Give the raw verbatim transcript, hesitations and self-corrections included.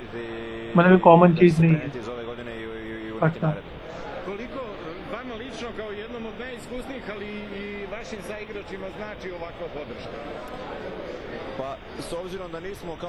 मतलब कॉमन चीज नहीं है। अच्छा koliko vama lično kao jednom od najiskusnijih, ali i vašim saigračima znači ovakva podrška? Pa s obzirom da nismo kao